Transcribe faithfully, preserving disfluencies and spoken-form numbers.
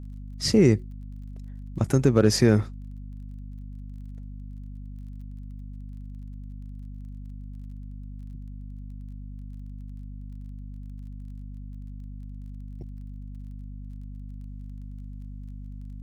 Sí, bastante parecido.